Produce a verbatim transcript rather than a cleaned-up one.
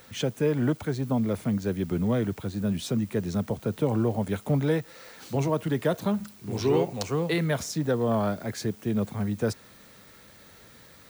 Châtel, le président de la F A N, Xavier Benoît, et le président du syndicat des importateurs, Laurent Vircondelet. Bonjour à tous les quatre. Bonjour. Bonjour. Et merci d'avoir accepté notre invitation.